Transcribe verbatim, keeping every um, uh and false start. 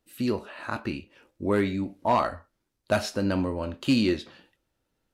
feel happy where you are. That's the number one key, is